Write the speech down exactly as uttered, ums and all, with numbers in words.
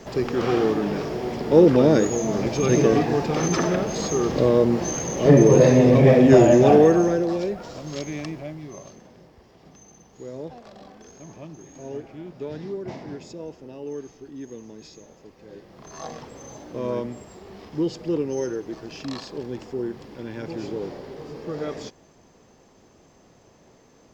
Take your whole order now. Oh my. Would you like a little bit more time perhaps? Or? Um, I would. How about you? You want to order right away? I'm ready anytime you are. Well, I'm hungry. I'll, Dawn, you order for yourself and I'll order for Eva and myself, okay? Um, we'll split an order because she's only four and a half years old. Perhaps.